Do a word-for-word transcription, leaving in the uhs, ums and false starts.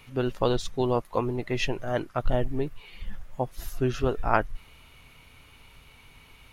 built for the School of Communication and Academy of Visual Art.